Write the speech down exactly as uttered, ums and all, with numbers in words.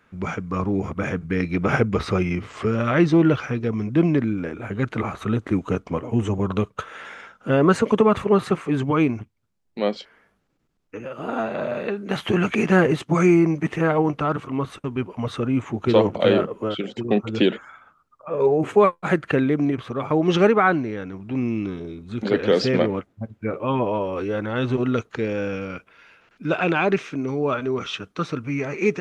بحب اروح، بحب اجي، بحب اصيف. آه، عايز اقول لك حاجه من ضمن ال- الحاجات اللي حصلت لي وكانت ملحوظه برضك. آه، مثلا كنت بعد في مصيف اسبوعين. ماشي. آه، الناس تقول لك ايه ده اسبوعين بتاع، وانت عارف المصيف بيبقى مصاريف وكده صح، وبتاع. ايوه، آه، مش بتكون حاجة. كتير. آه، وفي واحد كلمني بصراحه ومش غريب عني يعني، بدون ذكر ذكر اسامي اسماء. ولا حاجه. اه اه يعني عايز اقول لك، آه، لا انا عارف ان هو يعني وحش. اتصل بيا ايه